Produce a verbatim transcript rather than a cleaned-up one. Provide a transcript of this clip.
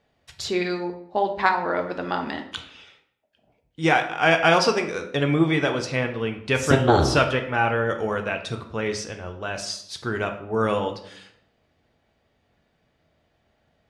to hold power over the moment. Yeah, I, I also think in a movie that was handling different Simba. subject matter or that took place in a less screwed up world,